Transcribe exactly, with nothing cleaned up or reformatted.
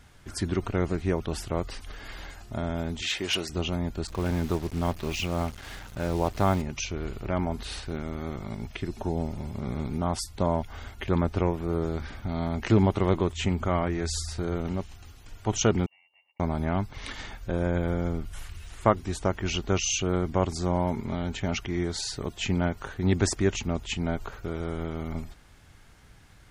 dróg krajowych i autostrad. Dzisiejsze zdarzenie to jest kolejny dowód na to, że łatanie czy remont kilkunastokilometrowy, kilometrowego odcinka jest no, potrzebny do wykonania. Fakt jest taki, że też bardzo ciężki jest odcinek, niebezpieczny odcinek